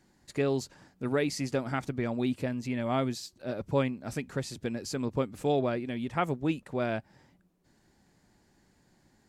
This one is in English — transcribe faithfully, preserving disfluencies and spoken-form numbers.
skills. The races don't have to be on weekends. You know, I was at a point, I think Chris has been at a similar point before, where, you know, you'd have a week where